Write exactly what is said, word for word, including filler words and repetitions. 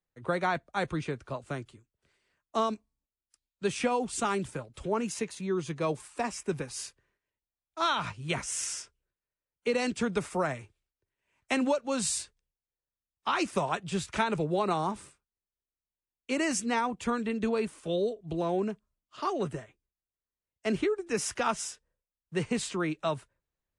Greg, I, I appreciate the call. Thank you. Um, the show Seinfeld, twenty-six years ago, Festivus. Ah, yes. It entered the fray. And what was, I thought, just kind of a one-off, it has now turned into a full-blown holiday. And here to discuss the history of